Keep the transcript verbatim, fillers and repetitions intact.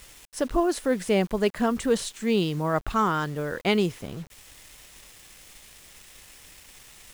Suppose, for example, they come to a stream or a pond or anything.